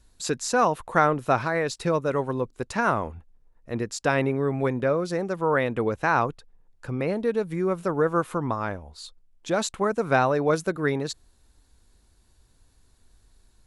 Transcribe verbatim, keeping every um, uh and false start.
itself crowned the highest hill that overlooked the town, and its dining room windows and the veranda without commanded a view of the river for miles. Just where the valley was the greenest,